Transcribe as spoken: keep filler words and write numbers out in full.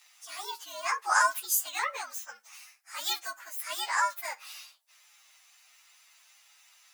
Hayır diyor ya, bu altı işte, görmüyor musun? Hayır dokuz, hayır altı.